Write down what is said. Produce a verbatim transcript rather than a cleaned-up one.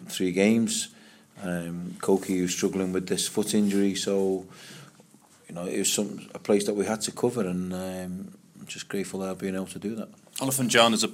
three games. Um, Koki was struggling with this foot injury, so you know it was some a place that we had to cover, and um, I'm just grateful that I've been able to do that. Olafin John is a